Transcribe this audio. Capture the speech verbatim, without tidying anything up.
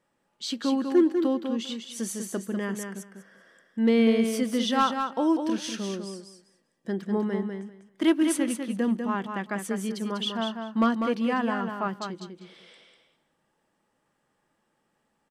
și căutând totuși să se stăpânească. Mais c'est déjà autre chose. Pentru moment, trebuie să lichidăm partea, ca să zicem așa, materială a afacerii.